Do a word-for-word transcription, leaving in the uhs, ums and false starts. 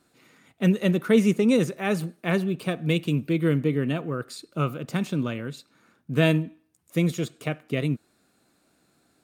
And and the crazy thing is, as as we kept making bigger and bigger networks of attention layers, then things just kept getting